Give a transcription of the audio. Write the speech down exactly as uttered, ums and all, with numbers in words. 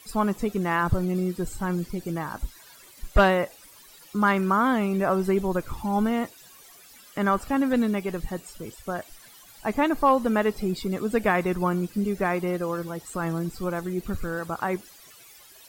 just want to take a nap. I'm going to use this time to take a nap. But my mind, I was able to calm it, and I was kind of in a negative headspace, but I kind of followed the meditation. It was a guided one. You can do guided or like silence, whatever you prefer, but I